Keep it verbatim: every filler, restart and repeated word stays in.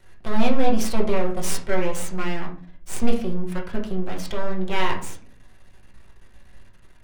The landlady stood there with a spurious smile, sniffing for cooking by stolen gas.